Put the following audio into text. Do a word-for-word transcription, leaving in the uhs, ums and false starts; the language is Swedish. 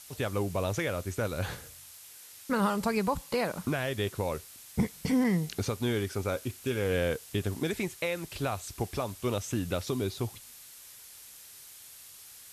så jävla obalanserat istället. Men har de tagit bort det då? Nej, det är kvar. Så att nu är det liksom så här ytterligare irritation. Men det finns en klass på plantornas sida som är så